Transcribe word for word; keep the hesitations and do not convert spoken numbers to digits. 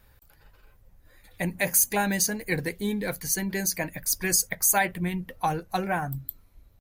An exclamation at the end of the sentence can express excitement or alarm.